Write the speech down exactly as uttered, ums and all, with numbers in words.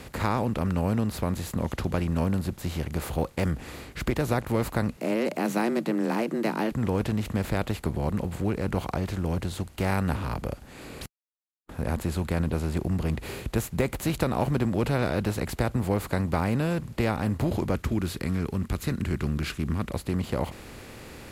K. und am neunundzwanzigsten Oktober die neunundsiebzigjährige Frau M. Später sagt Wolfgang L., er sei mit dem Leiden der alten Leute nicht mehr fertig geworden, obwohl er doch alte Leute so gerne habe. Er hat sie so gerne, dass er sie umbringt. Das deckt sich dann auch mit dem Urteil des Experten Wolfgang Beine, der ein Buch über Todesengel und Patiententötungen geschrieben hat, aus dem ich ja auch